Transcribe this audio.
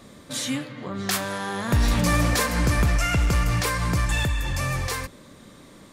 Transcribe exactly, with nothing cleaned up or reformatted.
You were mine.